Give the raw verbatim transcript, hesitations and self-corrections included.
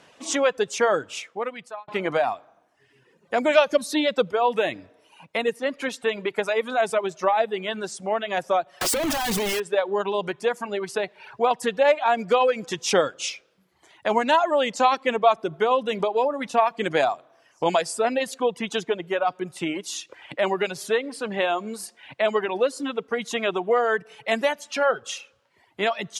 you at the church. What are we talking about? I'm going to come see you at the building. And it's interesting because I, even as I was driving in this morning, I thought, sometimes we use that word a little bit differently. We say, well, today I'm going to church. And we're not really talking about the building, but what are we talking about? Well, my Sunday school teacher's going to get up and teach, and we're going to sing some hymns, and we're going to listen to the preaching of the word, and that's church. You know, and